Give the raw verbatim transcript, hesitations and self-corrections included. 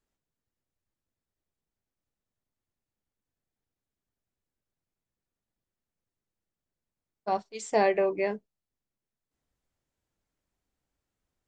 काफी सैड हो गया।